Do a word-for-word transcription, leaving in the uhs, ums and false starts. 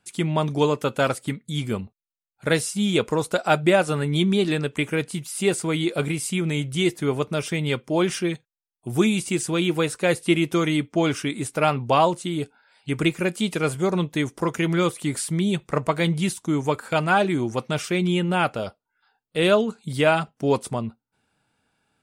монголо-татарским игом. Россия просто обязана немедленно прекратить все свои агрессивные действия в отношении Польши, вывести свои войска с территории Польши и стран Балтии и прекратить развернутые в прокремлевских СМИ пропагандистскую вакханалию в отношении НАТО. Л. Я. Поцман.